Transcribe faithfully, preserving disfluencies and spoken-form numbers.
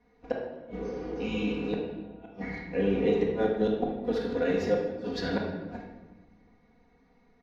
Y la- el, el tema de los bancos que por ahí se van a subsanar.